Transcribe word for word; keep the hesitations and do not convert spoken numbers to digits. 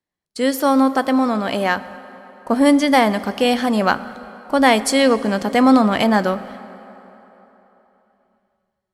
重層の建物の絵や、古墳時代の家系埴輪、古代中国の建物の絵など、